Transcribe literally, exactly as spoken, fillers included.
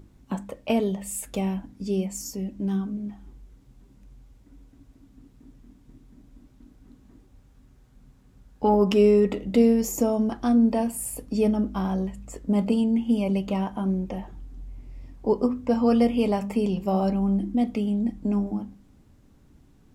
att älska Jesu namn. O Gud, du som andas genom allt med din heliga ande och uppehåller hela tillvaron med din nåd.